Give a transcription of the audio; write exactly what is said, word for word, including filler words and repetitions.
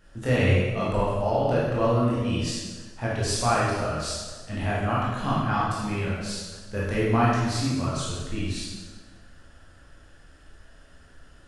They, above all that dwell in the east, have despised us, and have not come out to meet us, that they might receive us with peace.